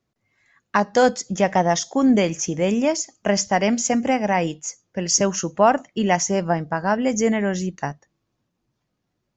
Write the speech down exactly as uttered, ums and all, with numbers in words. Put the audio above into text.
A tots i a cadascun d'ells i d'elles restarem sempre agraïts pel seu suport i la seva impagable generositat.